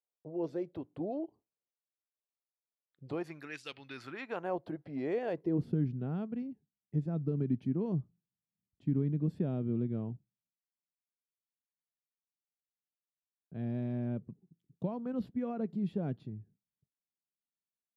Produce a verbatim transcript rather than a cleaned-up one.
o Osei Tutu, dois ingleses da Bundesliga, né? O Trippier, aí tem o Serge Gnabry. Esse Adama ele tirou? Tirou inegociável, legal. É... Qual o menos pior aqui, chat?